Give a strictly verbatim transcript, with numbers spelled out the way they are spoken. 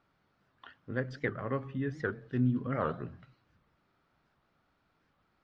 Let's get out of here, said the new arrival.